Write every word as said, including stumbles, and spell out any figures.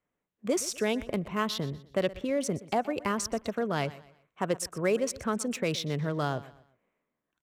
This strength and passion that appears in every aspect of her life have its greatest concentration in her love.